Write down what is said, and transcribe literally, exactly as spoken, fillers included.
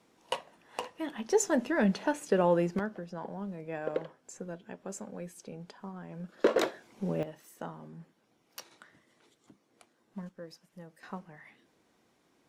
Man, I just went through and tested all these markers not long ago so that I wasn't wasting time with um, markers with no color.